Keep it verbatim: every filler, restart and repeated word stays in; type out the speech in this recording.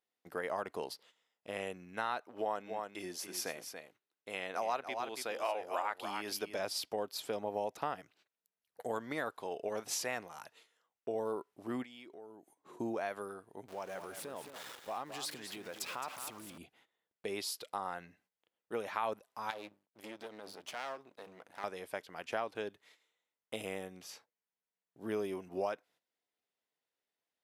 great articles, and not one, one is, the, is same. the same. And a lot of people will say, oh, Rocky, Rocky is the best sports film of all time, or Miracle, or The Sandlot, or Rudy, or whoever, or whatever, whatever film. film. Well, I'm well, just going to do the top, top three based on really how I viewed them as a child and how they affected my childhood, and really what